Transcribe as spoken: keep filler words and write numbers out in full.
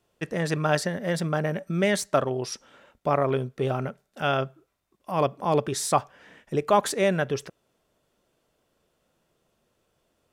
Sitten ensimmäisen, ensimmäinen mestaruus Paralympian ää, Al, Alpissa, eli kaksi ennätystä.